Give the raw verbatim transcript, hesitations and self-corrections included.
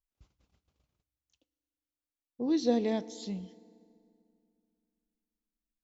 в изоляции